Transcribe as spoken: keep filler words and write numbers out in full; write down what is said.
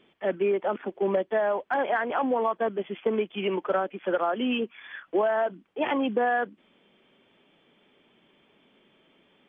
بيت أم حكومته يعني أم ولاته بسيستميكي ديمقراطي فدرالي ويعني ب